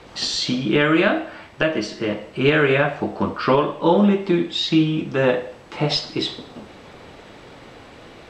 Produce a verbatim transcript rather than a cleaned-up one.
C area. That is an area for control, only to see the test is